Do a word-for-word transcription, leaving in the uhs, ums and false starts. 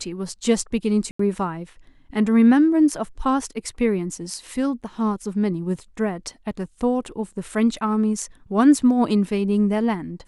curiosity was just beginning to revive, and the remembrance of past experiences filled the hearts of many with dread at the thought of the French armies once more invading their land.